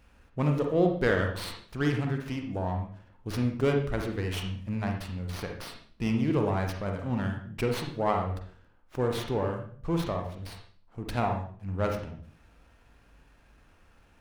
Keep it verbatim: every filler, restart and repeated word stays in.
One of the old barracks, three hundred feet long, was in good preservation in nineteen oh six, being utilized by the owner, Joseph Wild, for a store, post office, hotel, and residence.